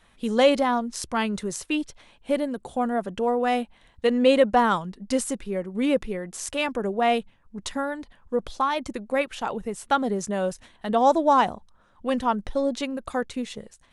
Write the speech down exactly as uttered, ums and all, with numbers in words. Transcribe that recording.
He lay down, sprang to his feet, hid in the corner of a doorway, then made a bound, disappeared, reappeared, scampered away, returned, replied to the grape shot with his thumb at his nose, and all the while went on pillaging the cartouches